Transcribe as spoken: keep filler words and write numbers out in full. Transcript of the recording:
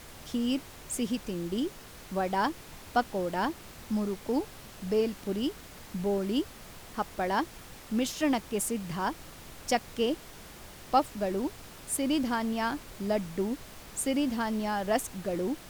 ಖೀರ್ ಸಿಹಿ ತಿಂಡಿ, ವಡಾ, ಪಕೋಡಾ, ಮುರುಕು, ಬೇಲ್ಪುರಿ, ಬೋಳಿ, ಹಪ್ಪಳ, ಮಿಶ್ರಣಕ್ಕೆ ಸಿದ್ಧ, ಚಕ್ಕೆ, ಪಫ್ಗಳು, ಸಿರಿಧಾನ್ಯ ಲಡ್ಡು, ಸಿರಿಧಾನ್ಯ ರಸ್ಕ್ಗಳು,